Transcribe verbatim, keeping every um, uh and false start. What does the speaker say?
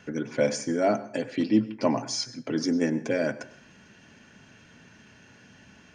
del festival è Philippe Thomas, il presidente è